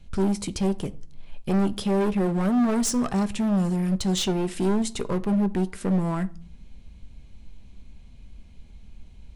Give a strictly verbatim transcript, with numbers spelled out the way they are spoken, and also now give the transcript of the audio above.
pleased to take it, and it carried her one morsel after another until she refused to open her beak for more.